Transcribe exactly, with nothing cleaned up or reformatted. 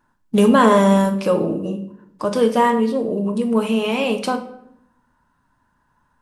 Nếu mà kiểu có thời gian ví dụ như mùa hè ấy cho